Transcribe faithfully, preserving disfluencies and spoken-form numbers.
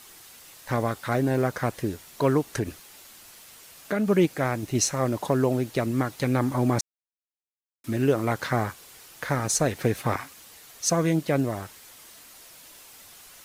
ถ้าว่าขายในราคาถูกก็ลุกขึ้นการบริการที่ชาวนครหลวงเวียงจันทน์มักจะนำเอามาเป็นเรื่องราคาค่าใช้ไฟฟ้าชาวเวียงจันทน์ว่า